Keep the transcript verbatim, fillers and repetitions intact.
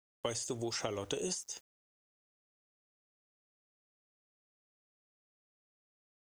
Weißt du, wo Charlotte ist?